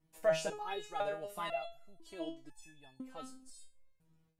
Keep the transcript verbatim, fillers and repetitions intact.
fresh set of eyes, rather, we'll find out who killed the two young cousins.